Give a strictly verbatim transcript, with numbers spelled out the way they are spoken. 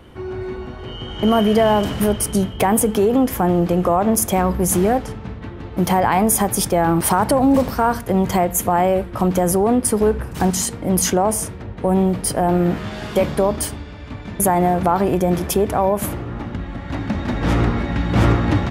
Immer wieder wird die ganze Gegend von den Gordons terrorisiert. In Teil eins hat sich der Vater umgebracht, in Teil zwei kommt der Sohn zurück ins Schloss und ähm, deckt dort seine wahre Identität auf.